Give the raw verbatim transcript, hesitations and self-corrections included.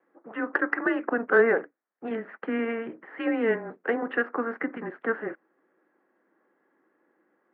Yo creo que me di cuenta de algo. Y es que si bien hay muchas cosas que tienes que hacer,